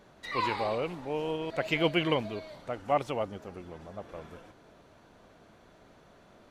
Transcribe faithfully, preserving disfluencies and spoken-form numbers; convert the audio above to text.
spodziewałem, bo takiego wyglądu, tak bardzo ładnie to wygląda, naprawdę.